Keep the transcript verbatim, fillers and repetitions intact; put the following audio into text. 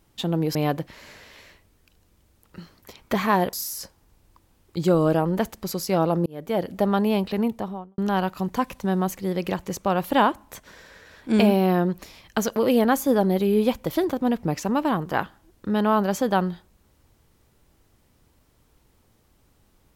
Känner just med det här görandet på sociala medier där man egentligen inte har någon nära kontakt men man skriver grattis bara för att. Mm. Eh, alltså å ena sidan är det ju jättefint att man uppmärksammar varandra, men å andra sidan